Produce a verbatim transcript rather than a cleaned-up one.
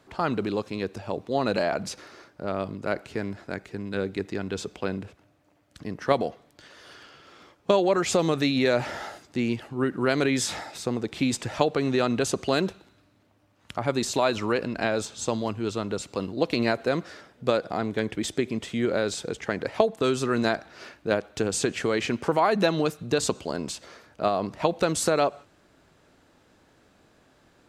time to be looking at the help wanted ads. Um, that can, that can uh, get the undisciplined in trouble. Well, what are some of the, uh, the root remedies, some of the keys to helping the undisciplined? I have these slides written as someone who is undisciplined looking at them, but I'm going to be speaking to you as, as trying to help those that are in that, that uh, situation. Provide them with disciplines. Um, help them set up